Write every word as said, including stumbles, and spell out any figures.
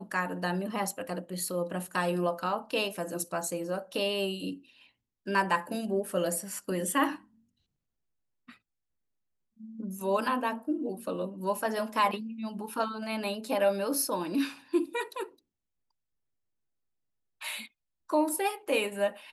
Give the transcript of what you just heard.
o cara dá mil reais pra cada pessoa pra ficar em um local ok, fazer uns passeios ok, nadar com búfalo, essas coisas, sabe? Vou nadar com búfalo, vou fazer um carinho em um búfalo neném, que era o meu sonho. Com certeza.